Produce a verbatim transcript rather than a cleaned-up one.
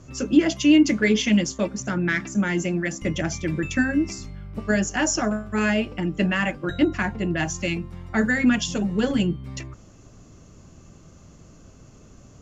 So E S G integration is focused on maximizing risk-adjusted returns, whereas S R I and thematic or impact investing are very much so willing to